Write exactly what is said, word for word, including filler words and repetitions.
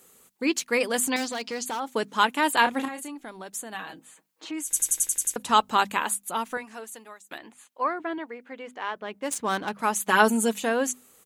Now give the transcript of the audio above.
Reach great listeners like yourself with podcast advertising from Libsyn Ads. Choose top podcasts offering host endorsements, or run a reproduced ad like this one across thousands of shows